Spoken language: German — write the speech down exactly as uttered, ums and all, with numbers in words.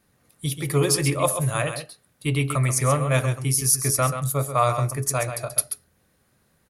Ich begrüße die Offenheit, die die Kommission während dieses gesamten Verfahrens gezeigt hat.